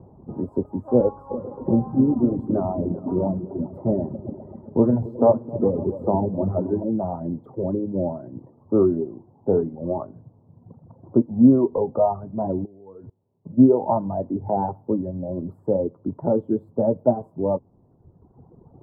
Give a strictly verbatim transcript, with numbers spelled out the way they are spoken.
through sixty-six, in Hebrews nine, one through ten. We're going to start today with Psalm one hundred nine, twenty-one through thirty-one. But you, O God, my Lord, deal on my behalf for your name's sake, because your steadfast love